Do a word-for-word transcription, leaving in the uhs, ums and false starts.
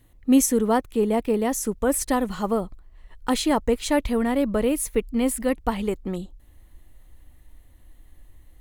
मी सुरुवात केल्या केल्या सुपरस्टार व्हावं अशी अपेक्षा ठेवणारे बरेच फिटनेस गट पाहिलेत मी.